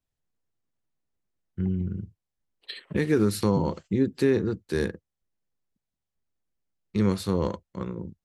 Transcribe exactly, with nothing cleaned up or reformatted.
うん。え、けどさ、言うて、だって、今さ、あの、